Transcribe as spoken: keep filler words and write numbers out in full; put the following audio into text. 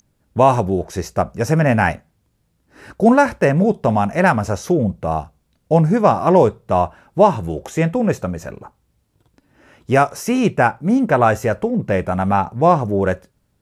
vahvuuksista ja se menee näin. Kun lähtee muuttamaan elämänsä suuntaa, on hyvä aloittaa vahvuuksien tunnistamisella. Ja siitä, minkälaisia tunteita nämä vahvuudet